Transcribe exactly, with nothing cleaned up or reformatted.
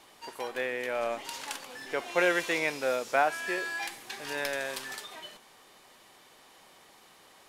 They uh, they'll put everything in the basket, and then